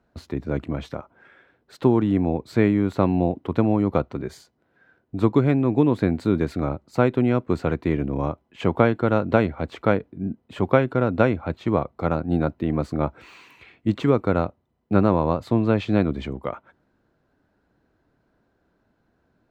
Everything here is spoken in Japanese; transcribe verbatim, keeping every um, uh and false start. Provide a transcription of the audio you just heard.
せていただきました。ストーリーも声優さんもとても良かったです。続編のごの線にですが、サイトにアップされているのは初回からだいはちかい、初回からだいはちわからになっていますが、いちわからななわは存在しないのでしょうか。